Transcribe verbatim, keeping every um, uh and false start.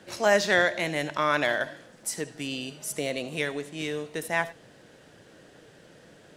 pleasure and an honor to be standing here with you this afternoon.